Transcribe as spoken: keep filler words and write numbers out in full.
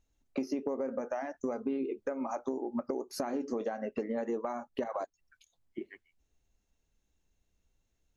किसी को अगर बताएं तो अभी एकदम हाथों मतलब उत्साहित हो जाने के लिए, अरे वाह क्या बात है।